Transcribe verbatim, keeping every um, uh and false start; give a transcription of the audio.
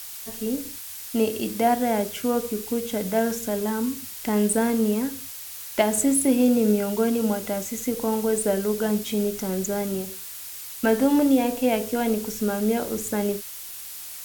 Ni idara ya Chuo Kikuu cha Dar es Salaam, Tanzania. Taasisi hii ni miongoni mwa taasisi kongwe za lugha nchini Tanzania. Madhumuni yake yakiwa ni kusimamia usanifu